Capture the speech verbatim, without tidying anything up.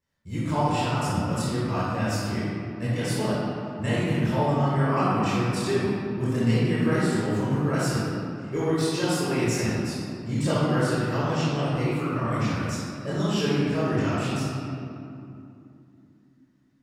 You call the shots on What's In Your Podcast queue. And guess what? Now you can call them on your auto insurance too, with the Name Your Price tool from Progressive. It works just the way it sounds. You tell Progressive how much you want to pay for car insurance, and they'll show you coverage options